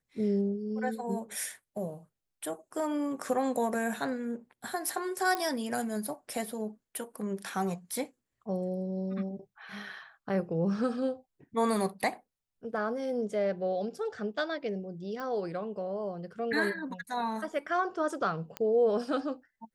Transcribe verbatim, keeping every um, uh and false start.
음, 그래서, 어, 조금 그런 거를 한, 한 삼, 사 년 일하면서 계속 조금 당했지? 어, 아이고. 너는 어때? 나는 이제 뭐 엄청 간단하게는 뭐 니하오 이런 거, 근데 그런 아, 거는 맞아. 사실 카운트 하지도 않고,